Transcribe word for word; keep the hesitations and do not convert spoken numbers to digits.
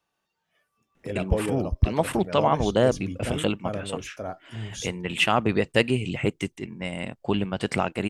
المفروض المفروض طبعا، وده بيبقى في الغالب ما بيحصلش، ان الشعب بيتجه لحته ان كل ما تطلع جريده